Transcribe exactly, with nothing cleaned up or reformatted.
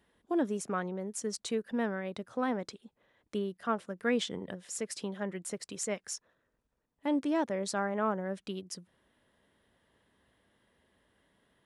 One of these monuments is to commemorate a calamity, the conflagration of sixteen sixty-six, and the others are in honor of deeds of